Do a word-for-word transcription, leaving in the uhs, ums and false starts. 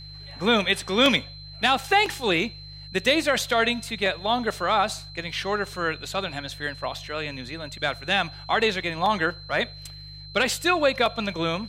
Gloom, it's gloomy. Now, thankfully, the days are starting to get longer for us, getting shorter for the southern hemisphere and for Australia and New Zealand. Too bad for them. Our days are getting longer, right? But I still wake up in the gloom.